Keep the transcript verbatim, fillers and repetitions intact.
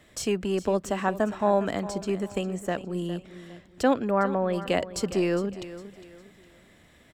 to be able to have them home and to do the things that we don't normally get to do.